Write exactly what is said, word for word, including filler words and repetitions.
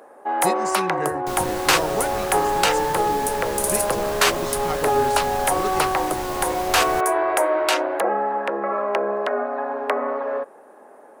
Didn't seem very prepared. But our run defense makes it really big time for the Chicago Bears team. Oh, look at